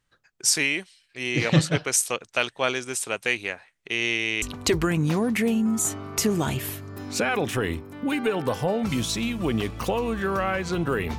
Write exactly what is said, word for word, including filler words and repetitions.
Sí, y digamos que pues to- tal cual es de estrategia. Eh, To bring your dreams to life. Saddle Tree, we build the home you see when you close your eyes and dream.